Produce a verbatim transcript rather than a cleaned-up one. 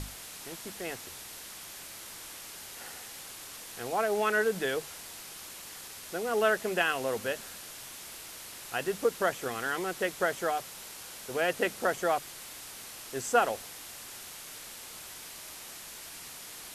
Fancy, fancy. And what I want her to do is I'm going to let her come down a little bit. I did put pressure on her. I'm going to take pressure off. The way I take pressure off is subtle.